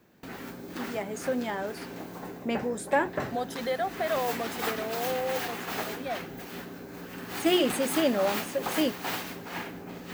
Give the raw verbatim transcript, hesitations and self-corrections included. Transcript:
Viajes soñados. Me gusta. Mochilero, pero mochilero, mochilero bien. Sí, sí, sí, no vamos, sí.